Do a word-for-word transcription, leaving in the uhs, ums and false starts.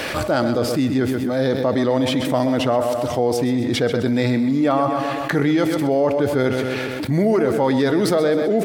Nachdem dass die in die babylonische Gefangenschaft gekommen sind, ist eben der Nehemia gerufen worden, für die Mauern von Jerusalem